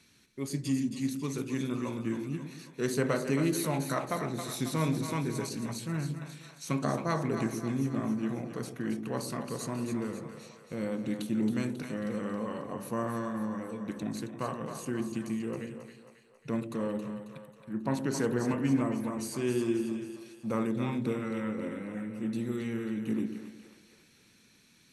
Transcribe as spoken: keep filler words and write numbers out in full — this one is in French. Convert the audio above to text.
et aussi dis- disposent d'une longue vie. Et ces batteries sont capables, ce sont, ce sont des estimations, hein, sont capables de fournir environ presque trois cents, trois cent mille euh, de kilomètres euh, avant de commencer par se détériorer. Donc, euh, je pense que c'est vraiment une avancée dans le monde, euh, je dirais, de l'é-